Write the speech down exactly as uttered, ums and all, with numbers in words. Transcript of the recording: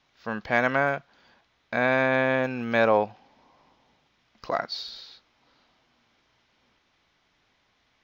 from Panama, and metal class.